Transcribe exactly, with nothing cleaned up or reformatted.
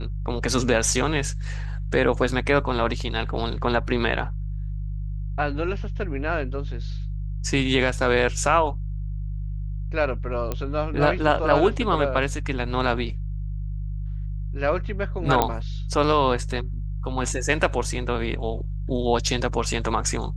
como que sus versiones, pero pues me quedo con la original, con, con la primera. Ah, no las has terminado entonces. Si llegas a ver Sao, Claro, pero o sea, no, no has la, visto la, la todas las última me temporadas. parece que la no la vi. La última es con No, armas. solo este, como el sesenta por ciento vi, o u ochenta por ciento máximo.